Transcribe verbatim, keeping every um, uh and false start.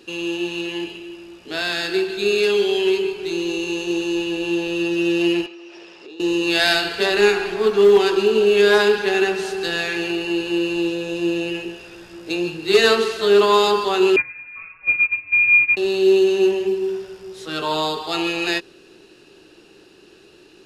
مالك يوم الدين إياك نعبد وإياك نستعين اهدنا الصراط المستقيم صراط الذين